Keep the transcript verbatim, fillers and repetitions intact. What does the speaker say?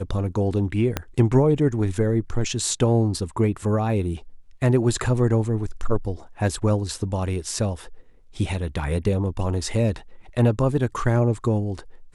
upon a golden bier, embroidered with very precious stones of great variety, and it was covered over with purple, as well as the body itself. He had a diadem upon his head, and above it a crown of gold,